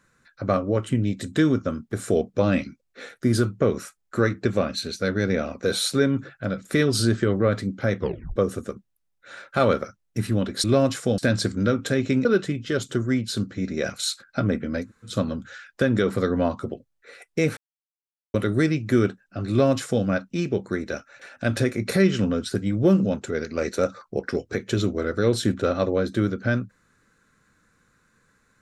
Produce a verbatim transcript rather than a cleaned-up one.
about what you need to do with them before buying. These are both great devices. They really are. They're slim, and it feels as if you're writing paper, both of them. However, if you want large form, extensive note-taking, ability just to read some P D Fs and maybe make notes on them, then go for the Remarkable. If you want a really good and large format ebook reader and take occasional notes that you won't want to edit later or draw pictures or whatever else you'd uh, otherwise do with a pen,